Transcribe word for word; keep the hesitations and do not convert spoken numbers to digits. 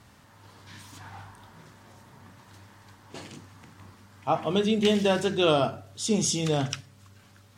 好，我们今天的这个信息呢，